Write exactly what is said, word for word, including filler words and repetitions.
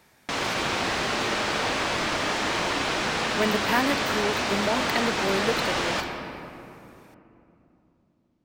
When the pan had cooled, the monk and the boy looked at it.